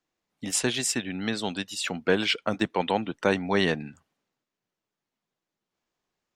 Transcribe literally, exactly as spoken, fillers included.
Il s'agissait d'une maison d'édition belge indépendante de taille moyenne.